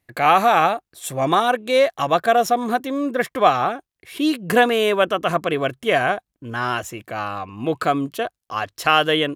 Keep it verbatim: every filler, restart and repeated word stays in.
चालकाः स्वमार्गे अवकरसंहतिं दृष्ट्वा शीघ्रमेव ततः परिवर्त्य नासिकां मुखं च आच्छादयन्।